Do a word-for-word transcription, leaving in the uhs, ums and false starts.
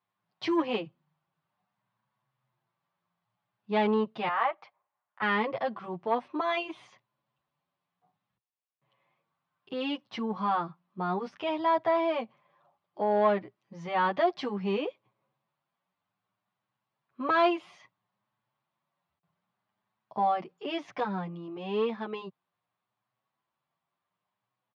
चूहे यानी cat and a group of mice. एक चूहा माउस कहलाता है और ज्यादा चूहे माइस. और इस कहानी में हमें